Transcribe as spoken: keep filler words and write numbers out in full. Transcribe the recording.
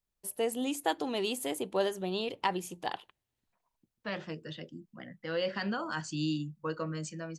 Estés lista, tú me dices y puedes venir a visitar. Perfecto, Jackie. Bueno, te voy dejando, así voy convenciendo a mis